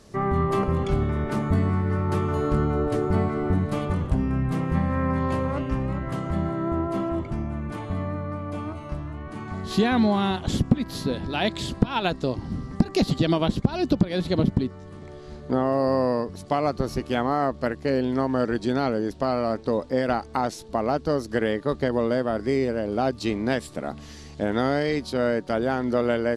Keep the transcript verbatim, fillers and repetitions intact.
Siamo a Split, la ex Spalato. Perché si chiamava Spalato? Perché adesso si chiama Split? No, Spalato si chiamava perché il nome originale di Spalato era Aspalatos greco, che voleva dire la ginestra. E noi, cioè tagliando le lettere